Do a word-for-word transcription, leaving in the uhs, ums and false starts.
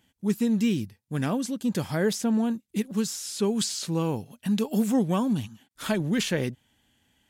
With Indeed, when I was looking to hire someone, it was so slow and overwhelming. I wish I had...